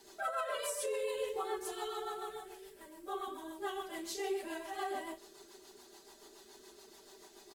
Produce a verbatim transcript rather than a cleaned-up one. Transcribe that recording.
Street one time, and Mama laughed and shake her head.